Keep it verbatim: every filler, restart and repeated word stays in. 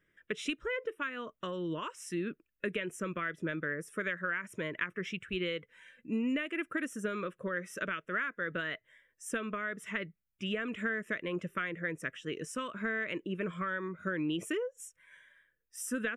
But she planned to file a lawsuit against some Barb's members for their harassment after she tweeted negative criticism, of course, about the rapper, but some Barbs had D M'd her, threatening to find her and sexually assault her and even harm her nieces. So that's